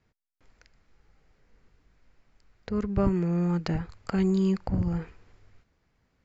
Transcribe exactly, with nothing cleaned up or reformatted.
турбомода каникулы